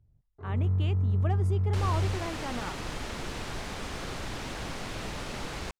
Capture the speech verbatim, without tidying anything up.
அனிகேத் இவ்வளவு சீக்கிரமா ஆடிட்டர் ஆயிட்டானா?